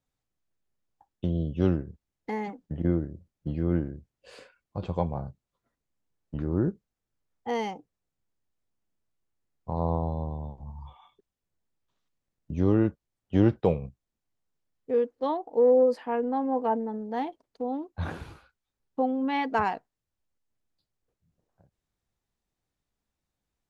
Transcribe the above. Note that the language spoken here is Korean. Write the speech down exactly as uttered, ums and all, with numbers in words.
이율, 응, 률, 율. 아, 잠깐만. 율? 응. 아, 율, 율동. 율동? 오, 잘 넘어갔는데? 동? 동메달.